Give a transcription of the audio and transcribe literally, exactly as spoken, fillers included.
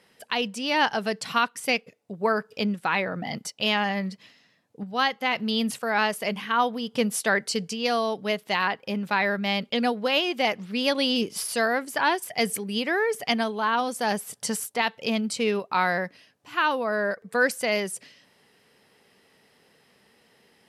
idea of a toxic work environment and what that means for us and how we can start to deal with that environment in a way that really serves us as leaders and allows us to step into our power versus